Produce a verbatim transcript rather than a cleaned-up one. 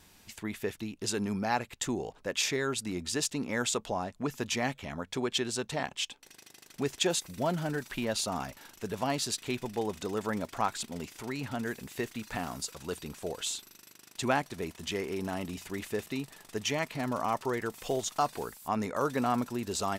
three fifty is a pneumatic tool that shares the existing air supply with the jackhammer to which it is attached. With just one hundred P S I, the device is capable of delivering approximately three hundred fifty pounds of lifting force. To activate the J A ninety three fifty, the jackhammer operator pulls upward on the ergonomically designed